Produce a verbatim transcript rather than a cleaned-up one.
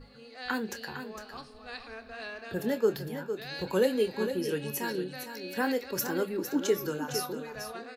Antka. Pewnego dnia, po kolejnej kłótni z rodzicami, Franek postanowił uciec do lasu.